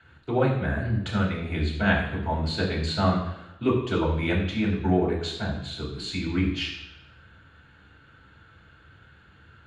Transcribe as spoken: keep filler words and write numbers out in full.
The white man, turning his back upon the setting sun, looked along the empty and broad expanse of the sea reach.